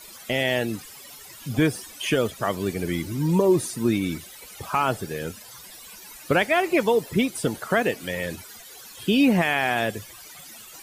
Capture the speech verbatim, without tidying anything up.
And this show's probably going to be mostly positive. But I got to give old Pete some credit, man. He had